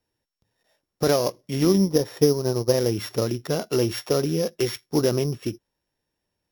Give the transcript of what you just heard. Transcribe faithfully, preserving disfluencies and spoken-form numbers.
Però, lluny de ser una novel·la històrica, la història és purament fictícia.